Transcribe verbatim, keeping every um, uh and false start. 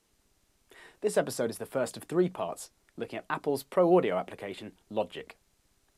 This episode is the first of three parts, looking at Apple's Pro Audio application, Logic.